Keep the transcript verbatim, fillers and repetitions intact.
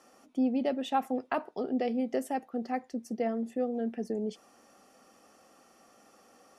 die Wiederbeschaffung ab und unterhielt deshalb Kontakte zu deren führenden Persönlichkeiten.